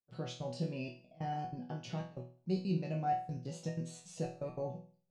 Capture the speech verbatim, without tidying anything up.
personal to me, and I'm trying to maybe minimize some distance. So